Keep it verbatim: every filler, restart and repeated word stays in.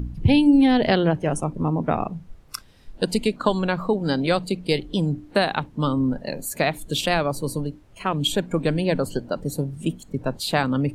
pengar eller att göra saker man mår bra av? Jag tycker kombinationen. Jag tycker inte att man ska eftersträva så som vi kanske programmerade oss lite. Att det är så viktigt att tjäna mycket